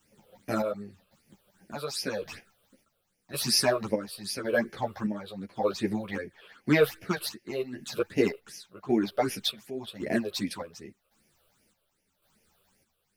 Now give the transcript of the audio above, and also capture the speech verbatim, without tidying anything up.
Um, as I said, this is Sound Devices, so we don't compromise on the quality of audio. We have put into the P I Cs recorders both the two forty and the two twenty.